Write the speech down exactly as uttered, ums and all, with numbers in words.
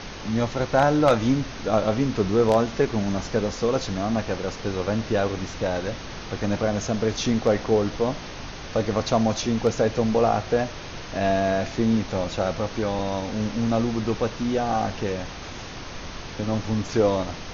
Mio fratello ha vinto, ha vinto due volte con una scheda sola, c'è mia nonna che avrà speso venti euro di schede, perché ne prende sempre cinque al colpo, perché facciamo cinque sei tombolate, è finito, cioè è proprio un, una ludopatia che, che non funziona.